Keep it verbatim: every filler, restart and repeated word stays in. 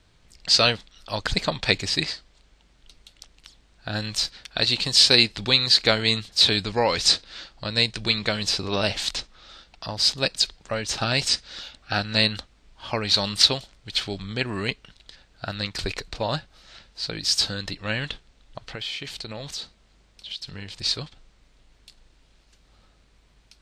So I'll click on Pegasus, and as you can see the wings going to the right. I need the wing going to the left. I'll select rotate and then horizontal, which will mirror it, and then click apply. So it's turned it round. I'll press shift and alt just to move this up.